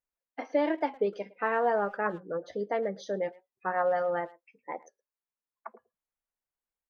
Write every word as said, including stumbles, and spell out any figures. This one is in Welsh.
Y ffurf debyg i'r paralelogram mewn tri dimensiwn yw'r paraleledd piped.